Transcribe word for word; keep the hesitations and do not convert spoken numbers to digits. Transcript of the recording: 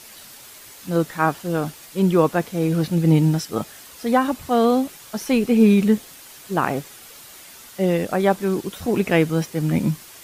noget kaffe og en jordbærkage hos en veninde osv. Så jeg har prøvet at se det hele live. Øh, og jeg blev utrolig grebet af stemningen.